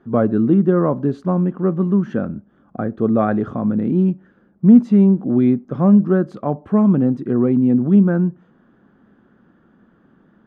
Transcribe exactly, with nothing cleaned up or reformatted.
by the leader of the Islamic Revolution, Ayatollah Ali Khamenei, meeting with hundreds of prominent Iranian women